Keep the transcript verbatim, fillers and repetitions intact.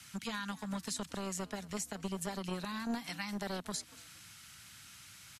Un piano con molte sorprese per destabilizzare l'Iran e rendere possibile